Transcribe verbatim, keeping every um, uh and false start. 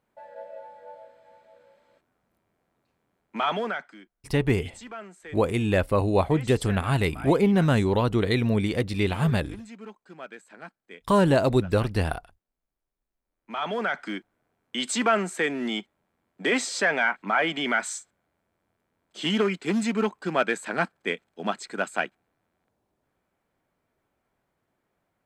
انتبه، وإلا فهو حجة علي، وإنما يراد العلم لأجل العمل. قال أبو الدرداء: